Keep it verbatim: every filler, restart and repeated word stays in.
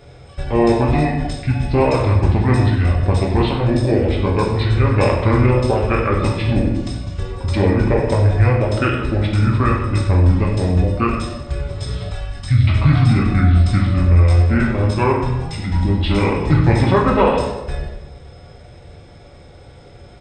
Uh, tentu kita ada butterfly mesinnya, butterfly sama hukum, sedangkan mesinnya nggak ada yang pakai item slow, kecuali kalau kaminya pakai force defense. Ya kalau kita mau pakai gitu-gitu ya, gitu-gitu nanti maka jadi juga aja. Eh, butterfly kita